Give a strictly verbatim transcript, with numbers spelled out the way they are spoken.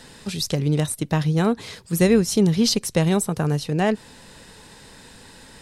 jusqu'à l'Université Paris un. Vous avez aussi une riche expérience internationale.